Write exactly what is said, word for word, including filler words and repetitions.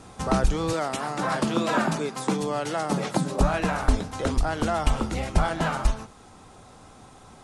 Badura, Badura, Betu Allah, Betu Allah, make them Allah, make them Allah.